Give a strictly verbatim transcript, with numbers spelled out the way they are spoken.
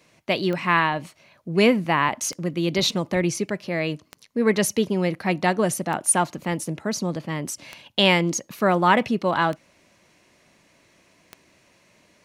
that you have with that, with the additional thirty super carry. We were just speaking with Craig Douglas about self-defense and personal defense. And for a lot of people out